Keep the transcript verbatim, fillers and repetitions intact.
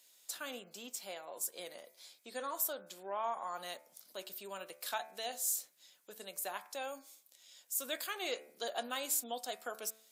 tiny details in it. You can also draw on it, like if you wanted to cut this with an X-Acto. So they're kind of a nice multi-purpose